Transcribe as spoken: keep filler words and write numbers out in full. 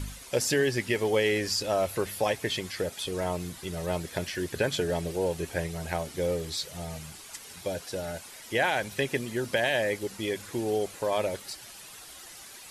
a series of giveaways uh, for fly fishing trips around, you know, around the country, potentially around the world, depending on how it goes. Um, but uh, yeah, I'm thinking your bag would be a cool product